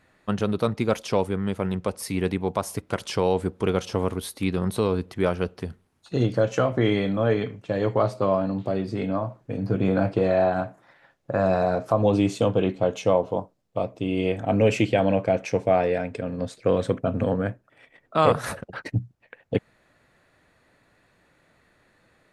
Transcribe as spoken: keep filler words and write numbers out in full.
Mangiando tanti carciofi a me fanno impazzire, tipo pasta e carciofi oppure carciofo arrostito, non so se ti piace a te. Sì, i carciofi, noi, cioè io qua sto in un paesino in Torino che è eh, famosissimo per il carciofo, infatti a noi ci chiamano carciofai anche è un nostro soprannome. E, Ah,